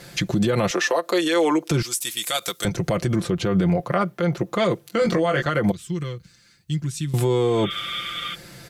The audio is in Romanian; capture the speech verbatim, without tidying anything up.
și cu Diana Șoșoacă e o luptă justificată pentru Partidul Social Democrat, pentru că, într-o oarecare măsură, inclusiv